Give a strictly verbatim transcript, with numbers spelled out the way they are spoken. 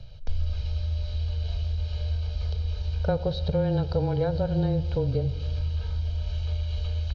Как устроен аккумулятор на ютубе.